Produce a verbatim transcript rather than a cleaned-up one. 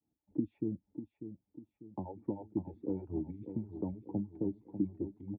Auflage des Eurovision Song Contest findet